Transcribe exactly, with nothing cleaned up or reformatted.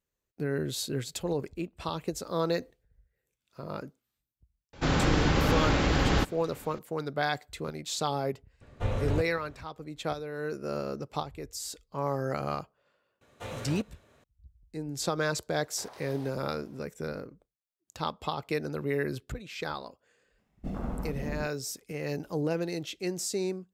There's there's a total of eight pockets on it. Uh, two in the front, four in the front, four in the back, two on each side. They layer on top of each other. The the pockets are uh, deep in some aspects, and uh, like the top pocket in the rear is pretty shallow. It has an eleven inch inseam